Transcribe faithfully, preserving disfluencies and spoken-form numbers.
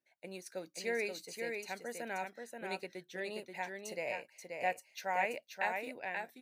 And use code T R H to save ten percent off when you get the Journey Pack today. That's try F U N